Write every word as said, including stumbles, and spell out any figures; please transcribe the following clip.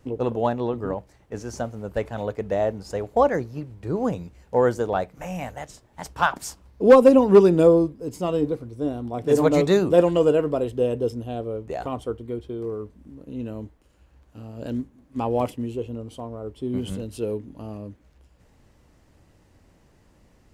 little boy and a little girl, is this something that they kind of look at Dad and say, what are you doing? Or is it like, man, that's that's Pops? Well, they don't really know. It's not any different to them. Like they That's what know, you do. They don't know that everybody's dad doesn't have a yeah. concert to go to, or you know. Uh, and my wife's a musician and a songwriter too, mm-hmm. and so uh,